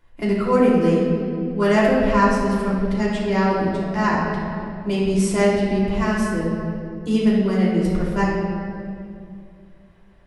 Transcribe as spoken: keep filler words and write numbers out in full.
And accordingly, whatever passes from potentiality to act may be said to be passive even when it is perfected.